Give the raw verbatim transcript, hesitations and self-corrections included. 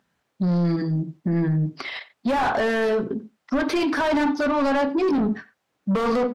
Hımm, hımm. Ya, eee, protein kaynakları olarak ne bileyim balık,